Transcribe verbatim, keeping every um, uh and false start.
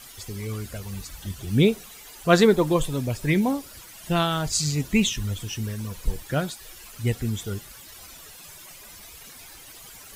στη όλη αγωνιστική τιμή. Μαζί με τον Κώστα τον Παστρίμο θα συζητήσουμε στο σημερινό podcast για την ιστορία.